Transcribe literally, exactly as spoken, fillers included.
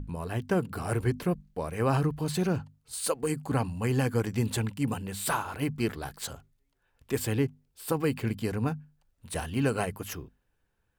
मलाई त घरभित्र परेवाहरू पसेर सबै कुरा मैला गरिदिन्छन् कि भन्ने साह्रै पिर लाग्छ। त्यसैले सबै खिड्कीहरूमा जाली लगाएको छु।